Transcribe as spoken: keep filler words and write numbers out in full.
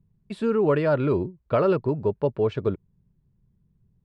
మైసూరు వోడయార్లు కళలకు గొప్ప పోషకులు.